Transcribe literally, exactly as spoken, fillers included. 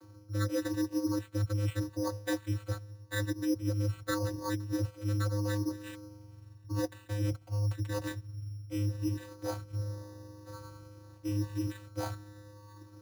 Rather than an English definition for fascista, as it may be a misspelling like this in another language. Let's say it all together. Fascista. Fascista.